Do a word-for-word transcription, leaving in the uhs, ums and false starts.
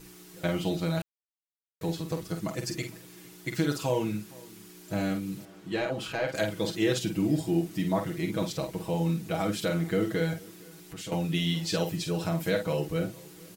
Amazon zijn eigen wat dat betreft. Maar het, ik, ik vind het gewoon... Um, jij omschrijft eigenlijk als eerste doelgroep die makkelijk in kan stappen. Gewoon de huistuin- en keukenpersoon die zelf iets wil gaan verkopen.